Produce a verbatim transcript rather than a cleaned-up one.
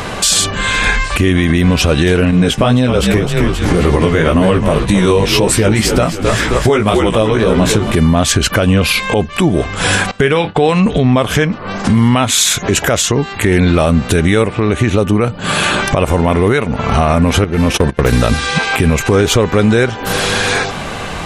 que vivimos ayer en España, en las que, que recuerdo que ganó el Partido Socialista, fue el más votado y además el que más escaños obtuvo, pero con un margen más escaso que en la anterior legislatura para formar gobierno, a no ser que nos sorprendan. Quien nos puede sorprender